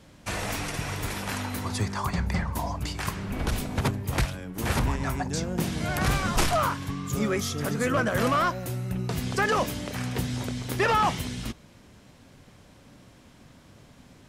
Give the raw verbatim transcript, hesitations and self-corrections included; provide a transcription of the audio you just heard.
我最讨厌别人摸我屁股，我要安静。你以为警察就可以乱打人了吗？站住！别跑！